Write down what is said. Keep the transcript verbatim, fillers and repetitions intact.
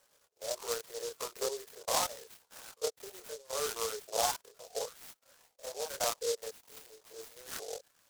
Amber is until he survives. But thieves and murderers laugh at the horse, and went about their misdeeds as usual.